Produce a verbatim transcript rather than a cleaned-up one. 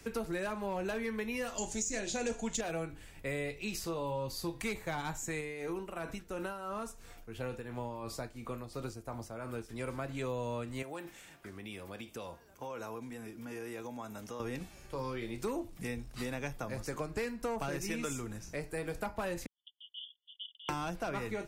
Le damos la bienvenida oficial, ya lo escucharon, eh, hizo su queja hace un ratito nada más, pero ya lo tenemos aquí con nosotros. Estamos hablando del señor Mario Ñehuen. Bienvenido, Marito. Hola, buen mediodía, ¿cómo andan? ¿Todo bien? Todo bien, ¿y tú? Bien, bien, acá estamos. Este, contento, padeciendo feliz. El lunes. Este, ¿lo estás padeciendo? Ah, está bien.